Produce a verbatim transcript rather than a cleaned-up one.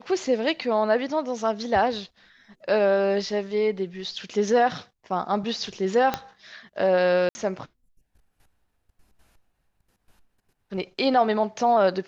Du coup, c'est vrai qu'en habitant dans un village, euh, j'avais des bus toutes les heures, enfin un bus toutes les heures. Euh, ça me prenait énormément de temps euh, de